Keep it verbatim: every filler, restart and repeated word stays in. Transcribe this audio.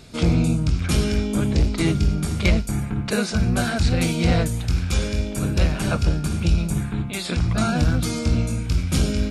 dream. What they didn't get doesn't matter yet. What they haven't been is a fantasy.